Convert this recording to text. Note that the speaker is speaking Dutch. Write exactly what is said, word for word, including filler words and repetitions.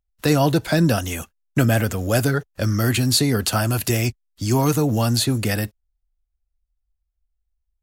They all depend on you. No matter the weather, emergency, or time of day, you're the ones who get it